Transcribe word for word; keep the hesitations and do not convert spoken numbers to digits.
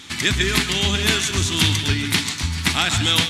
If he'll blow his whistle, please, I smell